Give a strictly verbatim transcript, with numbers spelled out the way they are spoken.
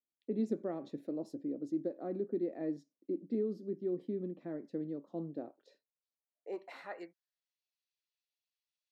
it is a branch of philosophy, obviously, but I look at it as it deals with your human character and your conduct. It, ha- it